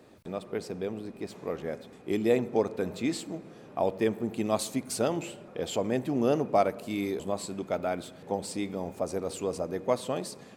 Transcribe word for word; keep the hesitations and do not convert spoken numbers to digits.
Nós percebemos que esse projeto ele é importantíssimo ao tempo em que nós fixamos é somente um ano para que os nossos educandários consigam fazer as suas adequações,